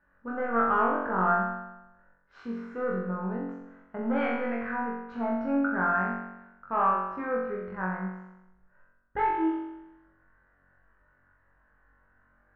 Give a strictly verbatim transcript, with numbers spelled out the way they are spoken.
When they were all gone, she stood a moment, and then, in a kind of chanting cry, called two or three times, "Peggy!"